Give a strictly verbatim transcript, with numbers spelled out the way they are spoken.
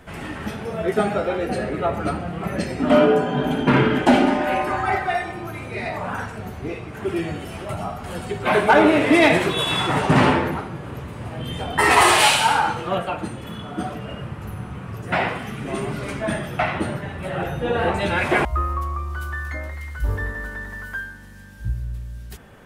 items ಅದರಲ್ಲಿ ಇದೆ ಇದು ಹಾಕೋಣ ಏ ಇಕ್ಕುದಿ ಐ ನೀ ನೀ ಹಾ ಸಾಕು